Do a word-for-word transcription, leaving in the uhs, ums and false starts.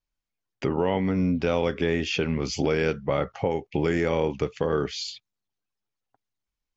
The Roman delegation was led by Pope Leo the First.